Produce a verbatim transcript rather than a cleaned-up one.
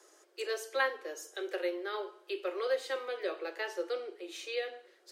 I les plantes, amb terreny nou, i per no deixar en mal lloc la casa d'on eixien,